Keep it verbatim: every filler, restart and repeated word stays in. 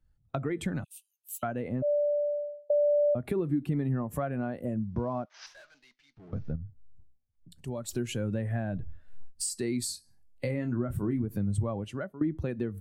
a great turnout Friday. And uh, Killaview came in here on Friday night and brought seventy people with them to watch their show. They had Stace and referee with them as well, which referee played their